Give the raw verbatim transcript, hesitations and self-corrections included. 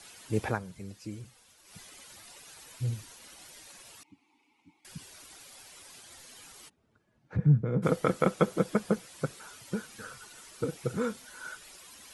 มีพลัง energy อืม